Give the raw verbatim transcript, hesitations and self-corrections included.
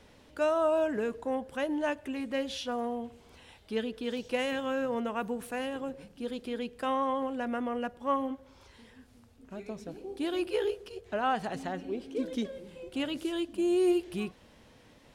L'école qu'on prenne la clé des champs. Kiri-kiri-kère, on aura beau faire, kiri-kiri-quand, la maman l'apprend. Attention, kiri-kiri-ki. Alors, ça, ça, oui, ki-ki. Kiri-kiri-ki, ki.